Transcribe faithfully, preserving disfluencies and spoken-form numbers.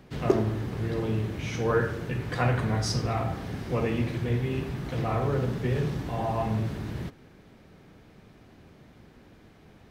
Um, really short. It kind of connects to that. Whether you could maybe elaborate a bit on